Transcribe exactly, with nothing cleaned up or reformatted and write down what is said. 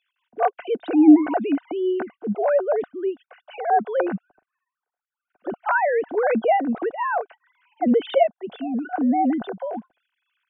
We're pitching in the heavy seas, the boilers leaked terribly. The fires were again put out, and the ship became unmanageable.